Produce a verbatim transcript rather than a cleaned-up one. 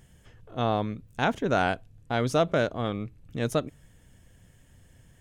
Um, after that, I was up at, um, yeah, it's up